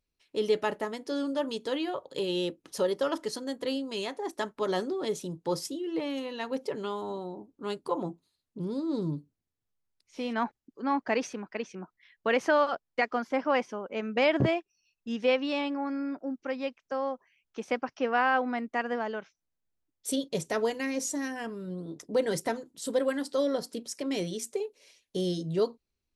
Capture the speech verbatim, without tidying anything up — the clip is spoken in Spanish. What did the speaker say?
El departamento de un dormitorio, eh, sobre todo los que son de entrega inmediata, están por las nubes. Imposible la cuestión, no, no hay cómo. Mm, Sí, no, no, carísimos, carísimos. Por eso te aconsejo eso, en verde y ve bien un, un proyecto que sepas que va a aumentar de valor. sí, está buena esa. mm, Bueno, están súper buenos todos los tips que me diste. Eh, yo